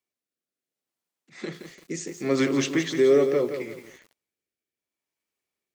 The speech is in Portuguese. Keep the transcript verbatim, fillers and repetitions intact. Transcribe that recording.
Isso, mas os, os picos da Europa é o quê?